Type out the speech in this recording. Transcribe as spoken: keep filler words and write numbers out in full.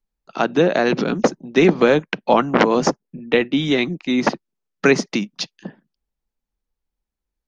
Other albums they worked on was Daddy Yankee's "Prestige".